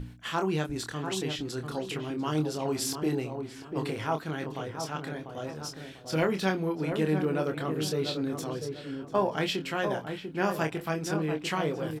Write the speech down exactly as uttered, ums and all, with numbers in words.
how do we have these conversations in culture? My mind is always spinning. Okay, how can I apply this? How can I apply this? So every time we get into another conversation, it's always, oh, I should try that. Now if I could find somebody to try it with.